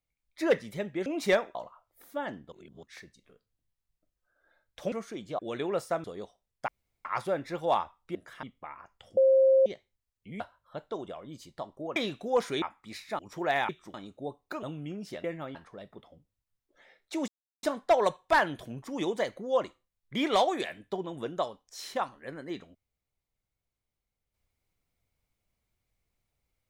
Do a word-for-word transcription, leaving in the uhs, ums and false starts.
这几天别从前好了，饭都不吃几顿。同时睡觉，我留了三左右，打打算之后啊，便开一把铜电鱼和豆角一起倒锅里。这锅水啊，比上煮出来啊，比煮上一锅更能明显边上看出来不同，就像倒了半桶猪油在锅里，离老远都能闻到呛人的那种